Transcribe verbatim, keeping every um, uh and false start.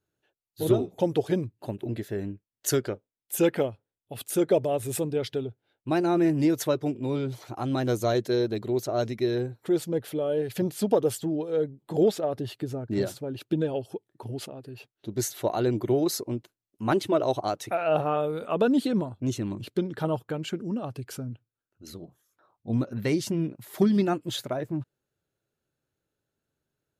Oder? So. Kommt doch hin. Kommt ungefähr hin. Circa. Circa. Auf Circa-Basis an der Stelle. Mein Name Neo zwei Punkt null, an meiner Seite der großartige Chris McFly. Ich finde es super, dass du äh, großartig gesagt ja. hast, weil ich bin ja auch großartig. Du bist vor allem groß und manchmal auch artig. Äh, aber nicht immer. Nicht immer. Ich bin, kann auch ganz schön unartig sein. So. Um welchen fulminanten Streifen